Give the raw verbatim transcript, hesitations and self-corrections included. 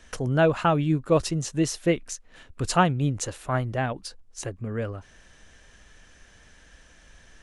I'll know how you got into this fix, but I mean to find out, said Marilla.